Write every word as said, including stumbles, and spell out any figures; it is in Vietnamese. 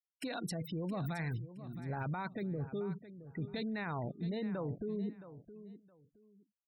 kiệm, trái phiếu và vàng là ba kênh đầu tư, thì kênh nào nên đầu tư